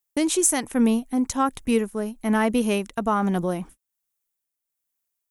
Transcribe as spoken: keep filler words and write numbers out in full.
Then she sent for me and talked beautifully, and I behaved abominably.